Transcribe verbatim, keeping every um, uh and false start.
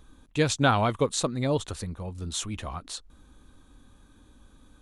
Just now I've got something else to think of than sweethearts.